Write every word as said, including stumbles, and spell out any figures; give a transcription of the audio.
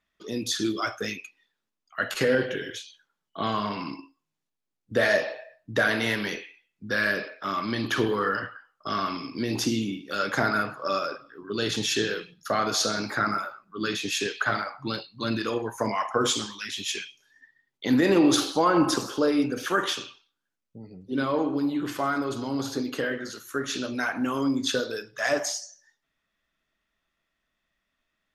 into, I think, our characters, um, that dynamic, that uh, mentor, um, mentee uh, kind of uh, relationship, father-son kind of relationship kind of blend, blended over from our personal relationship. And then it was fun to play the friction. Mm-hmm. You know, when you find those moments between the characters, the friction of not knowing each other, that's